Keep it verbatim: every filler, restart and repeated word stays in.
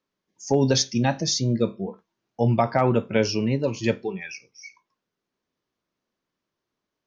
Fou destinat a Singapur, on va caure presoner dels japonesos.